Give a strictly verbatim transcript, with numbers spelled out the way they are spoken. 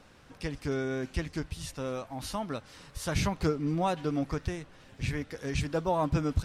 quelques, quelques pistes ensemble, sachant que moi, de mon côté, je vais, je vais d'abord un peu me